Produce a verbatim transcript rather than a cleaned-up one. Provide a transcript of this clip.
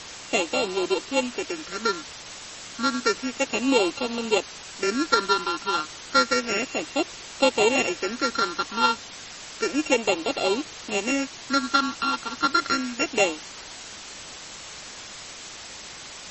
xảy ra ở nhiều địa phương của tỉnh Thái Bình. Nhưng từ khi các tháng mười trong nông nghiệp đến dồn điền đổi thửa, cơ giới hóa sản xuất, cơ cấu lại giống cây trồng vật nuôi, cũng trên đồng đất ấy, ngày nay nông dân ai cũng có đất ăn đất để.